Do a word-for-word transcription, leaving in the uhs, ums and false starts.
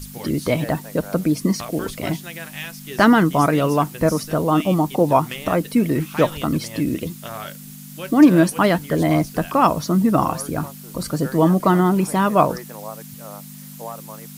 tehdä, jotta business kulkee. Tämän varjolla perustellaan oma kova tai tyly johtamistyyli. Moni myös ajattelee, että kaos on hyvä asia, koska se tuo mukanaan lisää valtaa.